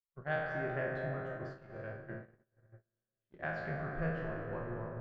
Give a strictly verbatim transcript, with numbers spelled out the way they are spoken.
Perhaps he had had too much whiskey that afternoon. She asked him perpetually what he wanted.